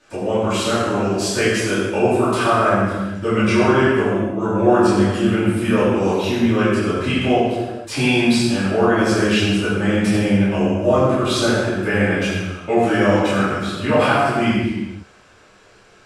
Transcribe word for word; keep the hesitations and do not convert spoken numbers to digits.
The one percent rule states that over time, the majority of the rewards in a given field will accumulate to the people, teams, and organizations that maintain a one percent advantage over the alternatives. You don't have to be